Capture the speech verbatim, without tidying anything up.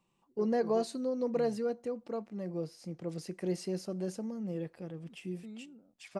O Eu, eu vou. negócio no, no Hum, Brasil é ter o próprio negócio, assim, pra você crescer é só dessa maneira, cara. Eu vou te, te, sim, te